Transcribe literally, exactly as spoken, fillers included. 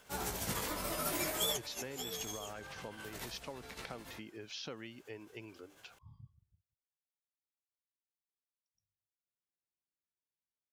Its name is derived from the historic county of Surrey in England.